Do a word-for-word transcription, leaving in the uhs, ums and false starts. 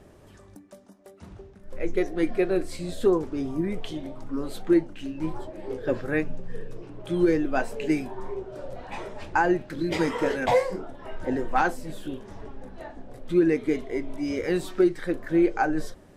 Ek het my kinders hier so by hierdie kliniek, Bloemspruit kliniek, gebring toe hulle was klein. Al drie my kinders, hulle was hier so. Toe hulle het in die inspuit gekry, alles